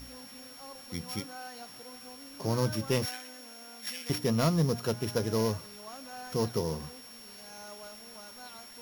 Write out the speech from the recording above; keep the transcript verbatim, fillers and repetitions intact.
いち、この自転車して何年も使ってきたけど、とうとう